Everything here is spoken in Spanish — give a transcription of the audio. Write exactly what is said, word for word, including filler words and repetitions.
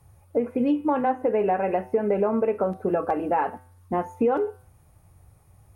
El civismo nace de la relación del hombre con su localidad, nación